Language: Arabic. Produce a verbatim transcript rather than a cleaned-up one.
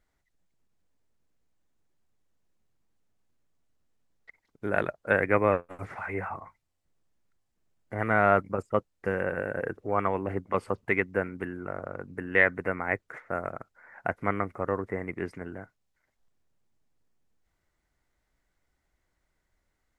لا لا، إجابة صحيحة. أنا اتبسطت آه، وأنا والله اتبسطت جدا بال... باللعب ده معاك، فأتمنى نكرره تاني بإذن الله.